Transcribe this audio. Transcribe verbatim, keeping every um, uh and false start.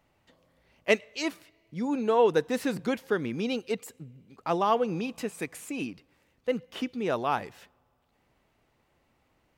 And if you know that this is good for me, meaning it's allowing me to succeed, then keep me alive.